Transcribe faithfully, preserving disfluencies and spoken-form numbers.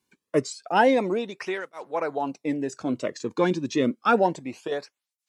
it's I am really clear about what I want in this context of going to the gym. I want to be fit.